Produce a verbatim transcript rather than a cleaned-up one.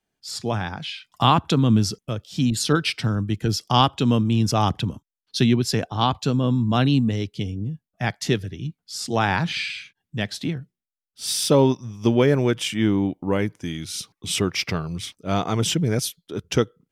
slash optimum is a key search term because optimum means optimum. So you would say optimum money-making activity slash next year. So the way in which you write these search terms, uh, I'm assuming that's it took